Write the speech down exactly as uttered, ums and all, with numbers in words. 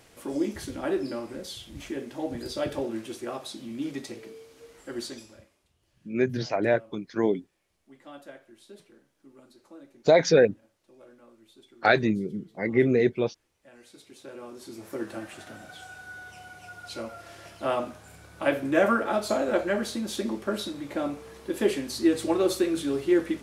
for weeks, and I didn't know this. She hadn't told me this. I told her just the opposite. You need to take it every single day. ندرس عليها الكنترول. We contact her sister who runs a clinic in California to let her know that her sister. عادي عجبني A plus. And her sister said, "Oh, this is the third time she's done this." So, um, I've never outside of that, I've never seen a single person become deficient. It's one of those things you'll hear people